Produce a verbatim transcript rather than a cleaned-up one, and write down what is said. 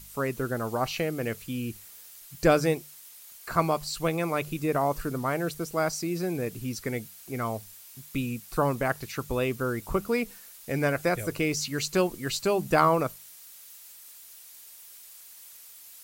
afraid they're going to rush him. And if he doesn't come up swinging like he did all through the minors this last season, that he's going to, you know, be thrown back to triple A very quickly. And then if that's yep. the case, you're still, you're still down a